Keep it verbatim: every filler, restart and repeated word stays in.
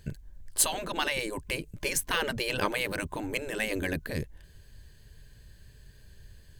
சோங்கு மலையையொட்டி தீஸ்தா நதியில் அமையவிருக்கும் மின் நிலையங்களுக்கு